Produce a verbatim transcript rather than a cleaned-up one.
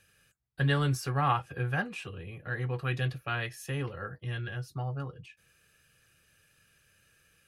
Anil and Sarath eventually are able to identify Sailor in a small village.